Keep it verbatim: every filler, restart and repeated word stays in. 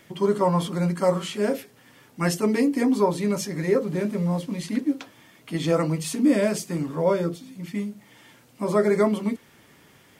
que é o nosso grande carro-chefe, mas também temos a usina Segredo dentro do nosso município, que gera muito I C M S, tem royalties, enfim, nós agregamos muito.